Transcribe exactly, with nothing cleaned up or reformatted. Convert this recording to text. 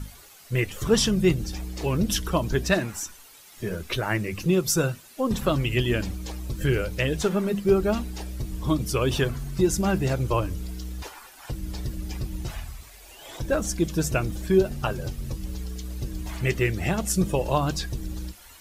Mit frischem Wind und Kompetenz. Für kleine Knirpse und Familien. Für ältere Mitbürger und solche, die es mal werden wollen. Das gibt es dann für alle. Mit dem Herzen vor Ort